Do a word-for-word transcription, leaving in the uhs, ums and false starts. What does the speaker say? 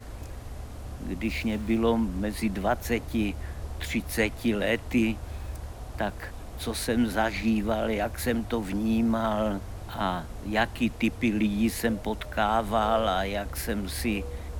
Když mě bylo mezi dvaceti třiceti lety, tak co jsem zažíval, jak jsem to vnímal a jaký typy lidí jsem potkával a jak jsem si